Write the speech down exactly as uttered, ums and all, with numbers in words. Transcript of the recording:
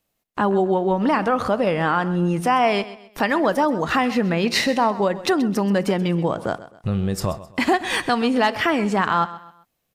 哎，我我我们俩都是河北人啊，你你在，反正我在武汉是没吃到过正宗的煎饼果子。嗯，没错。那我们一起来看一下啊，